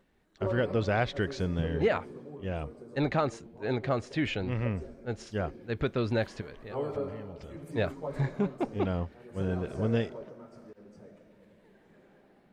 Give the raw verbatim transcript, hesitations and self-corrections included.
I forgot those asterisks in there. Yeah. Yeah. In the cons in the Constitution, mm-hmm. that's yeah. They put those next to it. Yeah. From Hamilton. Yeah. You know, when they, when they